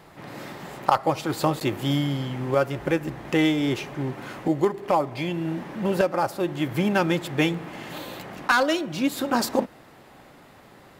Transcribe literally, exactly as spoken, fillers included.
A construção civil, as empresas de têxtil, o Grupo Claudino nos abraçou divinamente bem. Além disso, nós